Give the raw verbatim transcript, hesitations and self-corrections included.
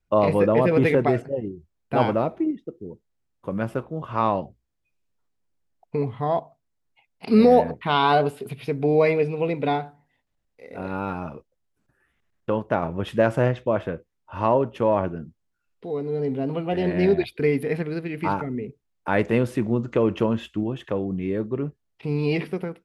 Ó, vou Essa, dar essa uma eu vou ter que. pista pa- desse aí. Não, vou dar Tá. uma pista, pô. Começa com Hal. Com Ro... No... É. Cara, você, essa pista é boa, hein? Mas eu não vou lembrar. Ah, então tá, vou te dar essa resposta. Hal Jordan. Pô, eu não vou lembrar. Não vou lembrar nenhum nenhum É. dos três. Essa pergunta foi difícil pra Ah, mim. aí tem o segundo, que é o John Stewart, que é o negro. Sim, esse que eu tô.